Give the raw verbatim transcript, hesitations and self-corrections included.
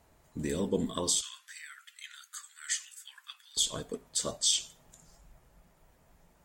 The album also appeared in a commercial for Apple's iPod Touch.